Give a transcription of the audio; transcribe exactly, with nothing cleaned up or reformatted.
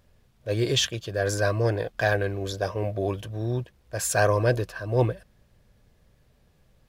و یه عشقی که در زمان قرن نوزدهم بولد بود و سرآمد تمام